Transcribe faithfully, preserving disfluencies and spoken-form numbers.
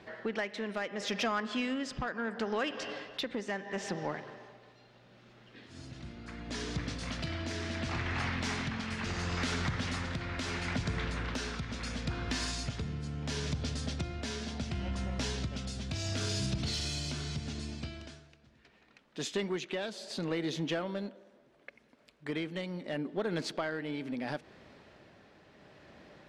We'd like to invite Mister John Hughes, partner of Deloitte, to present this award. Distinguished guests and ladies and gentlemen, good evening, and what an inspiring evening. I have